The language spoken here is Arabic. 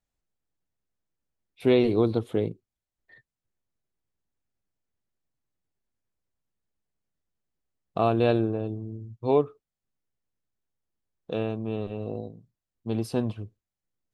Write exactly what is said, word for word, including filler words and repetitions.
فري، والتر فري. اه، اللي هي ال- الهور. آه م... ميليسندري.